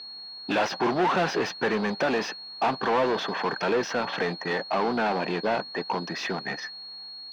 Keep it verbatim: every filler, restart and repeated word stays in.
Las burbujas experimentales han probado su fortaleza frente a una variedad de condiciones.